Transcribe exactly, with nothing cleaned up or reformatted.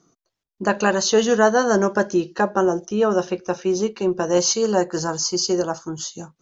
Declaració jurada de no patir cap malaltia o defecte físic que impedeixi l'exercici de la funció.